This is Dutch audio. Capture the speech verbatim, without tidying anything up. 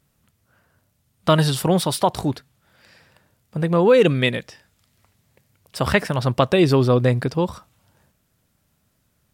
dan is het voor ons als stad goed. Want ik denk, wait a minute. Het zou gek zijn als een Pathé zo zou denken, toch?